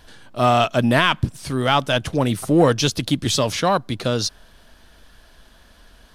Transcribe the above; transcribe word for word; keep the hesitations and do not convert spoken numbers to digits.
uh, a nap throughout that twenty-four just to keep yourself sharp, because